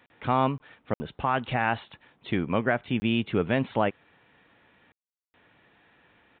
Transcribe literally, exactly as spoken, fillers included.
com, from this podcast to MoGraph T V to events like